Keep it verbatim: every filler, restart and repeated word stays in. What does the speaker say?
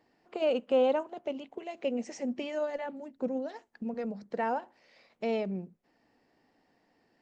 que, que era una película que en ese sentido era muy cruda, como que mostraba em,